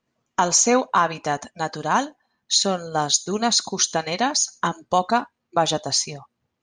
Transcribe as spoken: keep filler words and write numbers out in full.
El seu hàbitat natural són les dunes costaneres amb poca vegetació.